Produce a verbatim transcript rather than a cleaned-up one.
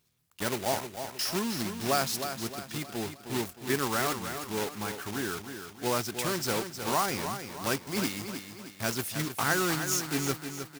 get along, truly blessed with the people who have been around me throughout my career. Well, as it turns out, Brian, like me, has a few irons in the